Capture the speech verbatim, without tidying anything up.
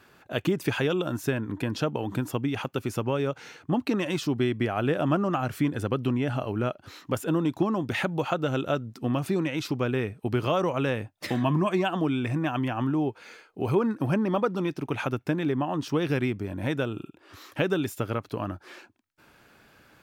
أكيد في حيالله إنسان إن كان شاب أو إن كان صبية، حتى في صبايا ممكن يعيشوا بعلاقة منهم عارفين إذا بدهم إياها أو لا، بس إنهم يكونوا بيحبوا حدا هالقد وما فيهم يعيشوا بلاه وبيغاروا عليه وممنوع يعملوا اللي هن عم يعملوه، وهن وهن ما بدهم يتركوا الحدا التاني اللي معهم. شوي غريب يعني. هيدا ال... هيدا اللي استغربته أنا.